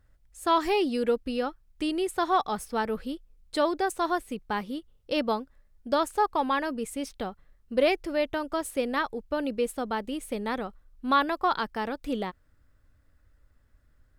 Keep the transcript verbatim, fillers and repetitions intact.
ଶହେ ୟୁରୋପୀୟ, ତିନିଶହ ଅଶ୍ୱାରୋହୀ, ଚଉଦଶହ ସିପାହୀ ଏବଂ ଦଶ କମାଣ ବିଶିଷ୍ଟ ବ୍ରେଥୱେଟଙ୍କ ସେନା ଉପନିବେଶବାଦୀ ସେନାର ମାନକ ଆକାର ଥିଲା ।